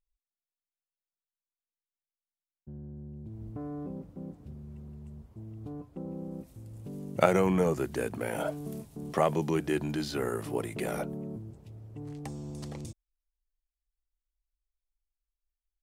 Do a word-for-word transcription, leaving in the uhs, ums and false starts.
I don't know the dead man. Probably didn't deserve what he got.